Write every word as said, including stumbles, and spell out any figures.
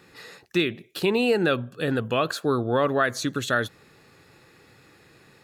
Dude, Kenny and the and the Bucks were worldwide superstars.